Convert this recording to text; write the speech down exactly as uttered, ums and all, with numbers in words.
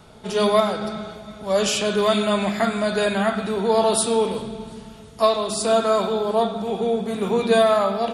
جواد وأشهد أن محمدا عبده ورسوله أرسله ربه بالهدى